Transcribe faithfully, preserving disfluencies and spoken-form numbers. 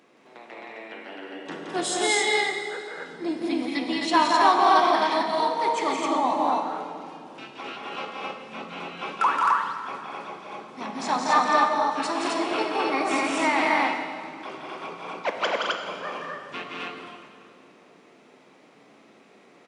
可是林子里的地上掉落了很多空的球球。两个小家伙好像之前并不难行耶。